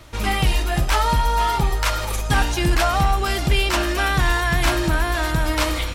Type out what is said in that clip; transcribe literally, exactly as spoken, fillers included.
Baby, oh, thought you'd always